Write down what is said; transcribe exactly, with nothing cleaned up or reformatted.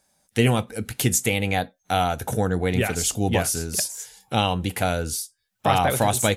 they don't want kids standing at uh, the corner waiting yes, for their school buses yes, yes. Um, because uh, frostbite